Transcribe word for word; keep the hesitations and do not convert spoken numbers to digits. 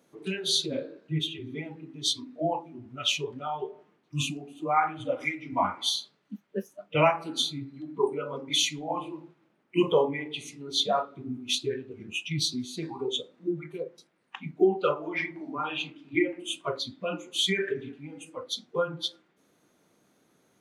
A importância deste evento, desse encontro nacional dos usuários da Rede Mais. Trata-se de um programa ambicioso, totalmente financiado pelo Ministério da Justiça e Segurança Pública, que conta hoje com mais de quinhentos participantes, ou cerca de quinhentos participantes,